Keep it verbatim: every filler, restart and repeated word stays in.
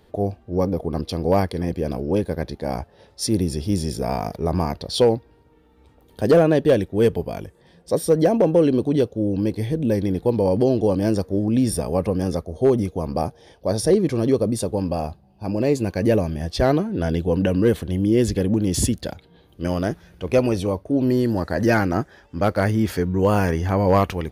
ko huaga kuna mchango wake naye pia anauweka katika series hizi za Lamata. So Kajala naye pia alikuwepo pale. Sasa jambo ambalo limekuja ku make headline ni kwamba wabongo wameanza kuuliza, watu wameanza kuhoji kwamba kwa sasa hivi tunajua kabisa kwamba Harmonize na Kajala wameachana na ni kwa muda mrefu, ni miezi karibuni sita. Umeona? Tokea mwezi wa kumi mwaka jana mpaka hii Februari hawa watu